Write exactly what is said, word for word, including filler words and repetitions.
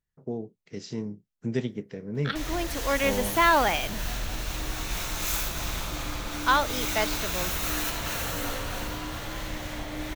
하고 계신 분들이기 때문에 I'm going to order the 어, salad. I'll eat vegetables.